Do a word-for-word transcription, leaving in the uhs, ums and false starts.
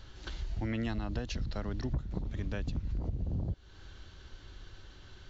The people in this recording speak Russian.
у меня на даче второй друг предатель.